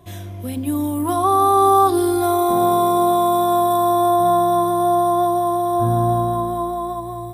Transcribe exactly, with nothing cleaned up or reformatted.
When you're all alone.